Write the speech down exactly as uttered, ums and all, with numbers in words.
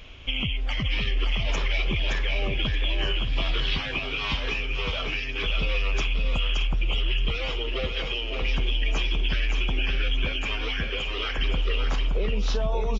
Any shows